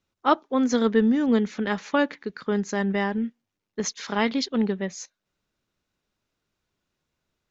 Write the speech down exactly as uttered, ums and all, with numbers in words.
Ob unsere Bemühungen von Erfolg gekrönt sein werden, ist freilich ungewiss.